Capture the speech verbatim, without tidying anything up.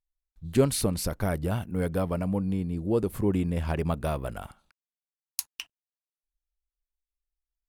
Johnson Sakaja niwe gavana munini wothe bũrũri-inĩ harĩ magavana.